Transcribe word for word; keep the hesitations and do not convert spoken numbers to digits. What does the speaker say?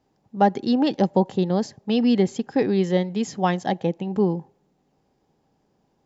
but the image of volcanoes may be the secret reason these wines are getting boo